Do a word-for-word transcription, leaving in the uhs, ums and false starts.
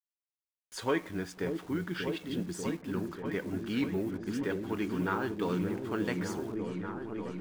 Zeugnis der frühgeschichtlichen Besiedlung der Umgebung ist der Polygonaldolmen von Lexow.